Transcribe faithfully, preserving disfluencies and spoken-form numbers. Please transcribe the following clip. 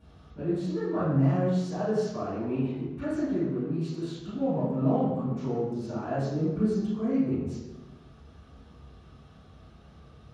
But instead of my marriage satisfying me, it presently released a storm of long-controlled desires and imprisoned cravings.